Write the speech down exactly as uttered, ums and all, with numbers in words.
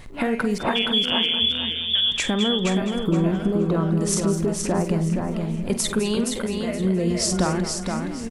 Heracles, Heracles, tremor went through lay down the sleepless dragon. It screamed and lay stark.